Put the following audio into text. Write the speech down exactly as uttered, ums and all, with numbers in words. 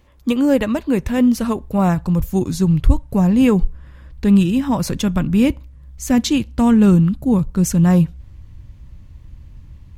những người đã mất người thân do hậu quả của một vụ dùng thuốc quá liều. Tôi nghĩ họ sẽ cho bạn biết giá trị to lớn của cơ sở này.